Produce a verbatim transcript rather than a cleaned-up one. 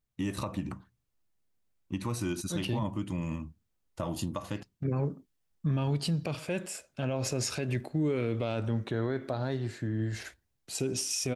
et être rapide. Et toi, ce, ce serait quoi un Ok. peu ton ta routine parfaite? Ma, ma routine parfaite, alors ça serait du coup, euh, bah donc euh, ouais, pareil, je, suis- je- c'est c'est